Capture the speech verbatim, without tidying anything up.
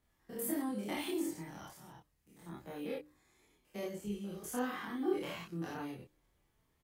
بس أنا ودي الحين أسمع الأطفال. طيب، صراحة أنا ما ودي أحكم برأيي.